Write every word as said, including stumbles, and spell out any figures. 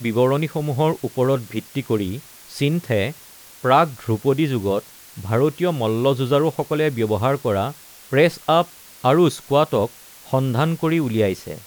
বিৱৰণীসমূহৰ ওপৰত ভিত্তি কৰি চিন্থে প্ৰাক-ধ্ৰুপদী যুগত ভাৰতীয় মল্লযুঁজাৰুসকলে ব্যৱহাৰ কৰা প্ৰেছ-আপ আৰু স্কোৱাটক সন্ধান কৰি উলিয়াইছে।